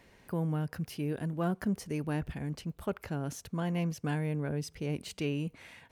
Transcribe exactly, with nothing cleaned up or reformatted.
Warm welcome to you and welcome to the Aware Parenting Podcast. My name's Marion Rose, PhD,